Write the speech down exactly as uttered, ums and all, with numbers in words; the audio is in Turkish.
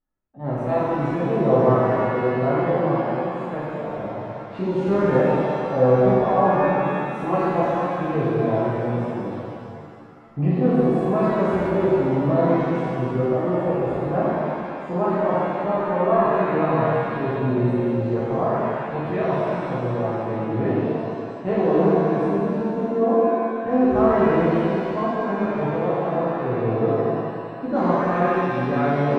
He, sen izledin ya o zaman. Ee, ben de o noktada sıkıntı yaşadım. Şimdi şöyle, e, topu aldın, smaç basmak biliyorsun yani sen nasıldır. Gidiyorsun, smaç basabiliyorsun, bunlar hiçbir sıkıntı yok. Ama mesela eskiden smaç bastıktan sonra artık yaramaz. Topun yapar, potaya asıl kazanlar gibi. Hem onun sesini tutuyor, hem tane değişiklik hem de fotoğraf olarak koyuyor. Bir de hakaret yani